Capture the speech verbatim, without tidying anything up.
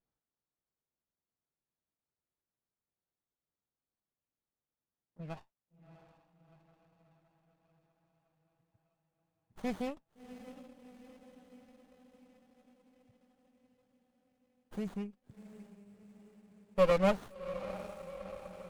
Mira. Sí, sí, sí, sí. Pero no es,